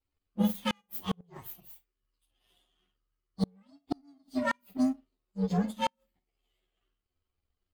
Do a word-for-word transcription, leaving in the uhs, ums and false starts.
You don't have